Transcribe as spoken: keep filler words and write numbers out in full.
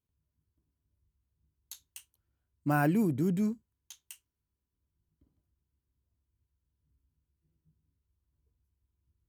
Màálù dúdú.